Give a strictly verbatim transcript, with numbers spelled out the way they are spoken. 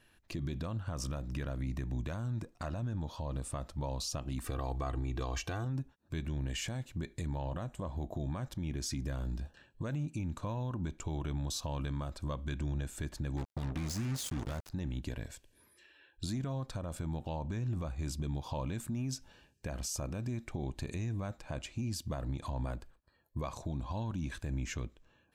که بدان حضرت گرویده بودند علم مخالفت با سقیفه را برمی داشتند، بدون شک به امارت و حکومت می رسیدند، ولی این کار به طور مسالمت و بدون فتنه و خونریزی صورت نمی گرفت، زیرا طرف مقابل و حزب مخالف نیز در صدد توطئه و تجهیز برمی آمد و خونها ریخته می شد